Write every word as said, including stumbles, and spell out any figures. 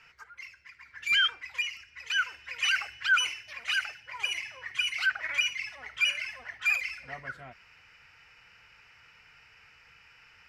Double shot.